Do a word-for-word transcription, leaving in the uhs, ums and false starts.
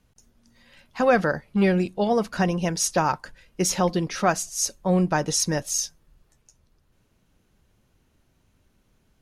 However, nearly all of Cunningham's stock is held in trusts owned by the Smiths.